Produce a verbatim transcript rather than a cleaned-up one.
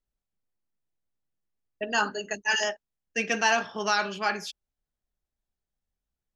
Não, tem que andar a tem que andar a rodar os vários